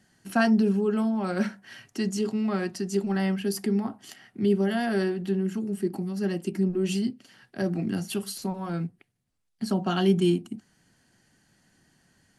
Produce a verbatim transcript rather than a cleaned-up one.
fans de volants, heu, te diront, heu, te diront la même chose que moi. Mais voilà, heu, de nos jours, on fait confiance à la technologie. Heu, bon, bien sûr, sans, heu, sans parler des des